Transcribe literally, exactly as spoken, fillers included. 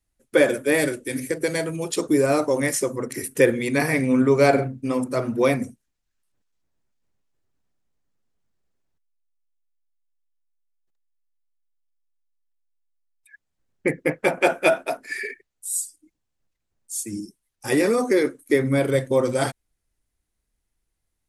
perder. Tienes que tener mucho cuidado con eso porque terminas en un lugar no tan bueno. Sí. Hay algo que, que me recordaste.